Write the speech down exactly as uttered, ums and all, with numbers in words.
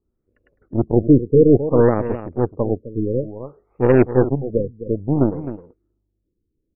Il professore installato su questa rottura era il cosiddetto Blum.